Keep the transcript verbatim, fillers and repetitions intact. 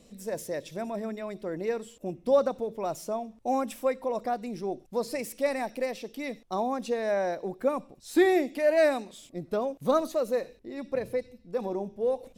dezessete, tivemos uma reunião em Torneiros com toda a população, onde foi colocado em jogo: vocês querem a creche aqui, aonde é o campo? Sim, queremos! Então, vamos fazer. E o prefeito demorou um pouco,